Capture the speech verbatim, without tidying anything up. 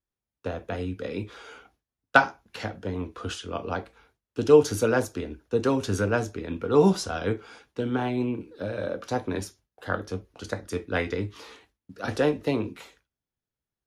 their baby, that kept being pushed a lot. Like, the daughter's a lesbian, the daughter's a lesbian, but also the main uh, protagonist character, detective lady, I don't think